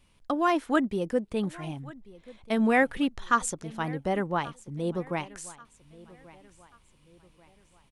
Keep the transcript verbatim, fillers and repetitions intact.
A wife would be a good thing for him. And where could he possibly find a better wife than Mabel Grex?